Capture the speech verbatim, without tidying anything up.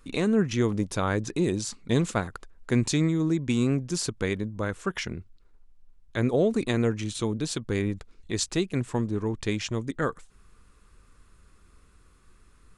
The energy of the tides is, in fact, continually being dissipated by friction, and all the energy so dissipated is taken from the rotation of the Earth.